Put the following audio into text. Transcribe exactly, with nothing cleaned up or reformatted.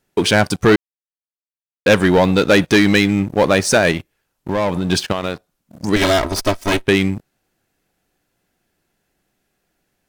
Yorkshire have to prove to everyone that they do mean what they say, rather than just trying to reel out the stuff they've been